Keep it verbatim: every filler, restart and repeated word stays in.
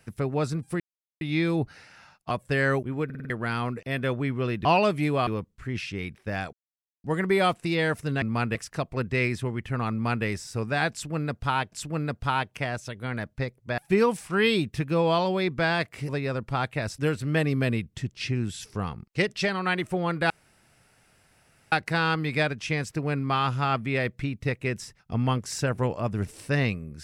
If it wasn't for you up there, we wouldn't be around, and uh, we really do. All of you uh, appreciate that. We're going to be off the air for the next Monday, next couple of days where we turn on Mondays. So that's when the podcasts, when the podcasts are going to pick back. Feel free to go all the way back to the other podcasts. There's many, many to choose from. Hit channel nine four one dot com. You got a chance to win Maha V I P tickets, amongst several other things.